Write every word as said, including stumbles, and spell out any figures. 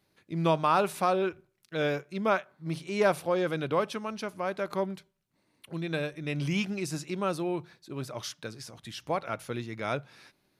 im Normalfall äh, immer mich eher freue, wenn eine deutsche Mannschaft weiterkommt. Und in, der, in den Ligen ist es immer so, ist übrigens auch, das ist auch die Sportart völlig egal,